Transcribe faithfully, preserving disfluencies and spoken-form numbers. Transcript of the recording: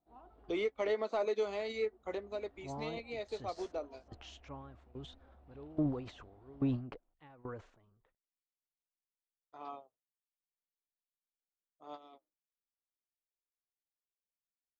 तो ये खड़े मसाले जो हैं, ये खड़े मसाले पीसने हैं कि ऐसे साबुत डालना है? Trifles, but always ruining everything. हाँ हाँ